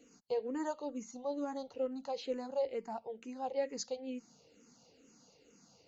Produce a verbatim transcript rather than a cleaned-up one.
Eguneroko bizimoduaren kronika xelebre eta hunkigarriak eskaini ditu.